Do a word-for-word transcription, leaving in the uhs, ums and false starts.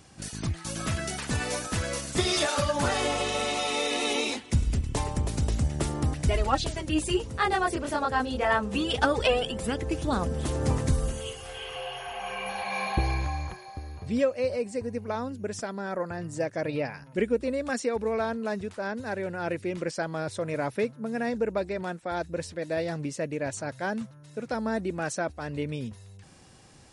Dari Washington D C, Anda masih bersama kami dalam V O A Executive Lounge. V O A Executive Lounge bersama Ronan Zakaria. Berikut ini masih obrolan lanjutan Aryono Arifin bersama Sony Rafiq mengenai berbagai manfaat bersepeda yang bisa dirasakan, terutama di masa pandemi.